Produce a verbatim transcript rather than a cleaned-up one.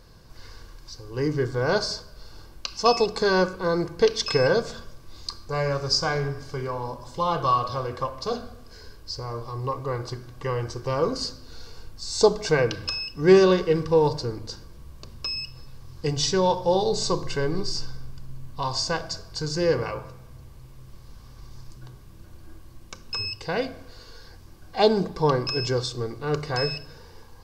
So leave reverse. Throttle curve and pitch curve, they are the same for your flybarred helicopter, so I'm not going to go into those. Subtrim, really important. Ensure all subtrims are set to zero. Okay. Endpoint adjustment, okay.